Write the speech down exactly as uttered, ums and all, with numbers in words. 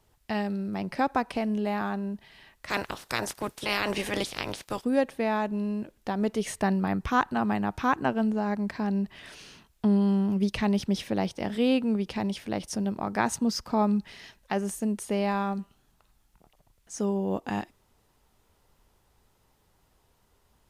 ähm, meinen Körper kennenlernen, kann auch ganz gut lernen, wie will ich eigentlich berührt werden, damit ich es dann meinem Partner, meiner Partnerin sagen kann. Wie kann ich mich vielleicht erregen? Wie kann ich vielleicht zu einem Orgasmus kommen? Also es sind sehr so äh,